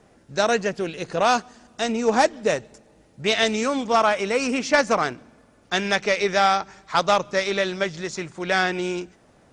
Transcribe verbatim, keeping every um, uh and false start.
درجة الإكراه أن يهدد بأن ينظر إليه شزرا، أنك إذا حضرت إلى المجلس الفلاني